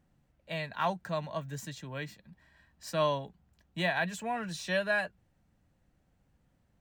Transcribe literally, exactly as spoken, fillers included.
and outcome of the situation. So, yeah, I just wanted to share that.